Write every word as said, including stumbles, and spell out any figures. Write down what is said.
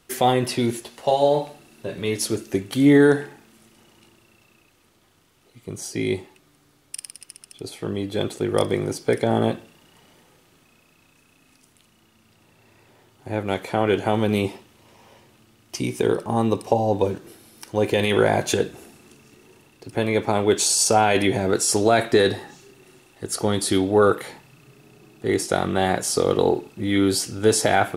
fine-toothed pawl that mates with the gear. You can see just for me gently rubbing this pick on it. I have not counted how many teeth are on the pawl, but like any ratchet, depending upon which side you have it selected, it's going to work based on that. So it'll use this half